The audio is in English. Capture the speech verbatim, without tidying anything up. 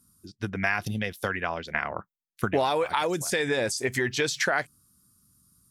did the math, and he made thirty dollars an hour for doing Well, I would I would say this. If you're just tracking